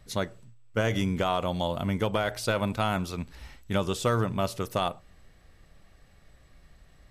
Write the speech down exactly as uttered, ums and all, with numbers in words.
It's like begging God almost. I mean, go back seven times, and, you know, the servant must have thought,